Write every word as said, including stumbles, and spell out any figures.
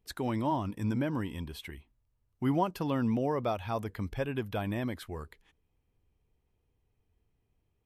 What's going on in the memory industry? We want to learn more about how the competitive dynamics work